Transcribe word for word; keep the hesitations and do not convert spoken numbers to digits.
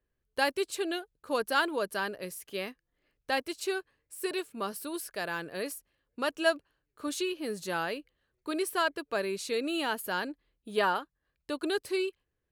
تتہِ چھُنہٕ کھوژان ووژان أسۍ کینٛہہ تتہِ چھِ صرف محسوٗس کران أسۍ مطلب خوشی ہنٛز جاے کُنہِ ساتہٕ پریشٲنی آسان یا تُکنتھٕے۔